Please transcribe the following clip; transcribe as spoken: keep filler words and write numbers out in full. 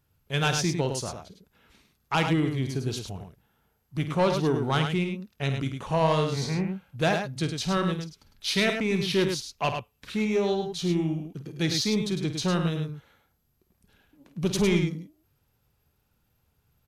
And I see both sides. I agree with you to this point. Because we're ranking and because mm-hmm. that determines championships appeal to, they seem to determine between